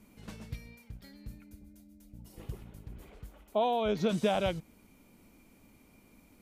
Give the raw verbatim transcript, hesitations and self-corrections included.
Oh, isn't that a